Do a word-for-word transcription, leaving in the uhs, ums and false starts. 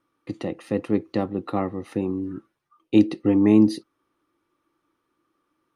Architect Frederick W. Carver famed it remains